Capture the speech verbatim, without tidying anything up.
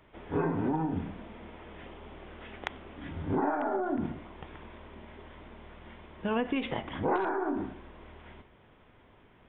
Давайте ждать.